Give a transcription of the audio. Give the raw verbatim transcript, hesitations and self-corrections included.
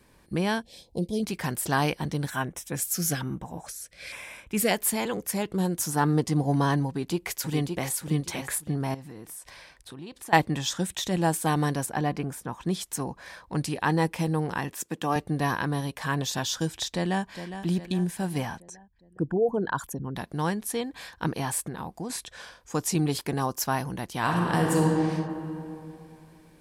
mehr und bringt die Kanzlei an den Rand des Zusammenbruchs. Diese Erzählung zählt man zusammen mit dem Roman Moby Dick zu den besten Texten Melvilles. Zu Lebzeiten des Schriftstellers sah man das allerdings noch nicht so und die Anerkennung als bedeutender amerikanischer Schriftsteller blieb ihm verwehrt. Geboren achtzehnhundertneunzehn, am ersten August, vor ziemlich genau zweihundert Jahren also,